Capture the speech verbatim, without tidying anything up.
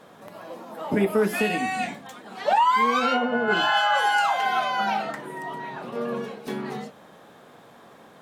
Prefer sitting.